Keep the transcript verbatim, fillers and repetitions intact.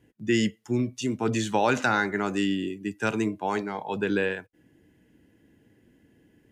dei punti un po' di svolta anche, no? Dei, dei turning point, no? O delle